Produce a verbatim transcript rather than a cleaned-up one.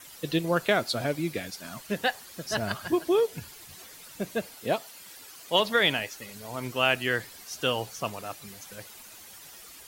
it didn't work out, so I have you guys now. So, whoop, whoop. Yep. Well, it's very nice, Daniel. I'm glad you're still somewhat optimistic.